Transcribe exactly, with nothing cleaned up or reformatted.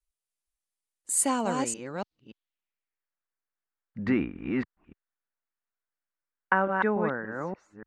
salary. D. Outdoors.